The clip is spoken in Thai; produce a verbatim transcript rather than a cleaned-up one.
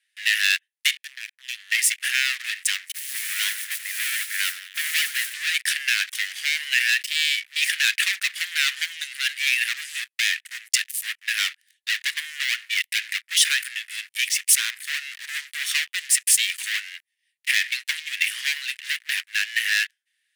นะฮะติดอันดับหนึ่งในสิบห้าเรือนจำที่หรูหราที่สุดในโลกนะครับไม่ว่าแต่ด้วยขนาดของห้องนะฮะที่มีขนาดเท่ากับห้องน้ำห้องหนึ่งเท่านั้นเองนะครับก็คือแปดคูณเจ็ดฟุตนะครับแล้วก็ต้องนอนเบียดกันกับผู้ชายคนอื่นๆอีกสิบสามคนรวมตัวเขาเป็นสิบสี่คนแถมยังต้องอยู่ในห้องเล็กๆแบบนั้นนะฮะ